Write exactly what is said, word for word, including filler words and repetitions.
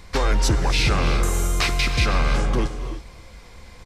Try and take my shine, shine, cause